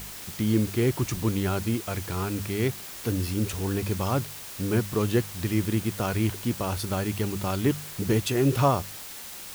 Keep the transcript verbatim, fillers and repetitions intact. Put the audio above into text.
Team के कुछ बुनियादी अरकान के तंजीम छोड़ने के बाद मैं प्रोजेक्ट डिलीवरी की तारीख की पासदारी के मुतालिक बेचैन था।